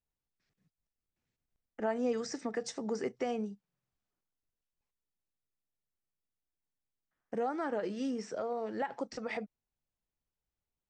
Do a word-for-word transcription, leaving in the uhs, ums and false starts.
رانيا يوسف ما كانتش في الجزء التاني. رنا رئيس، اه لا كنت بحب.